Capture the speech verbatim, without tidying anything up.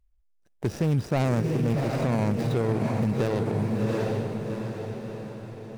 The same silence that makes a song so indelible.